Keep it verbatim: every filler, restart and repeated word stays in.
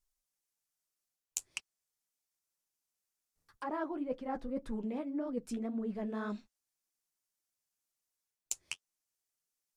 Aragurire kiratu gitune no gitine muigana.